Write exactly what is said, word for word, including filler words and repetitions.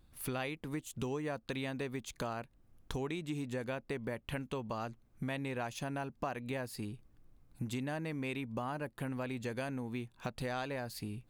Flight ਵਿੱਚ ਦੋ ਯਾਤਰੀਆਂ ਦੇ ਵਿਚਕਾਰ ਥੋੜ੍ਹੀ ਜਿਹੀ ਜਗ੍ਹਾ 'ਤੇ ਬੈਠਣ ਤੋਂ ਬਾਅਦ ਮੈਂ ਨਿਰਾਸ਼ਾ ਨਾਲ ਭਰ ਗਿਆ ਸੀ, ਜਿਨ੍ਹਾਂ ਨੇ ਮੇਰੀ ਬਾਂਹ ਰੱਖਣ ਵਾਲੀ ਜਗ੍ਹਾ ਨੂੰ ਵੀ ਹਥਿਆ ਲਿਆ ਸੀ।